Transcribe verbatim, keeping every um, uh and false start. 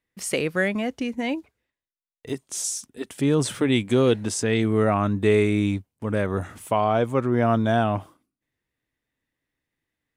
savoring it, do you think? It's it feels pretty good to say we're on day whatever five. What are we on now?